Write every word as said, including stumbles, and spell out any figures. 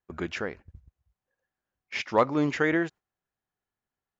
a good trade. Struggling traders,